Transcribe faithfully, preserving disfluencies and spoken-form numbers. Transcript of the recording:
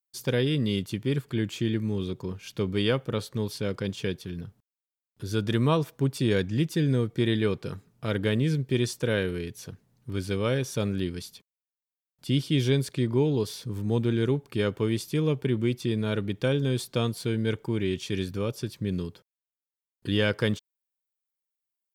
настроение и теперь включили музыку, чтобы я проснулся окончательно. Задремал в пути от длительного перелета. Организм перестраивается, вызывая сонливость. Тихий женский голос в модуле рубки оповестил о прибытии на орбитальную станцию Меркурия через двадцать минут. Я окончательно